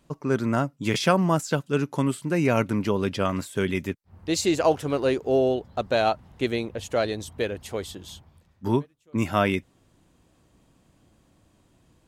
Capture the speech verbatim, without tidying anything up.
halklarına yaşam masrafları konusunda yardımcı olacağını söyledi. This is ultimately all about giving Australians better choices. Bu nihayet